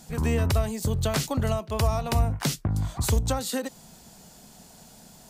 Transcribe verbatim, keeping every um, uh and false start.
ਦੇ ਤਾਂ ਹੀ ਸੋਚਾਂ ਕੁੰਡਲਾਂ ਪਵਾ ਲਵਾਂ ਸੋਚਾਂ ਸ਼ਰ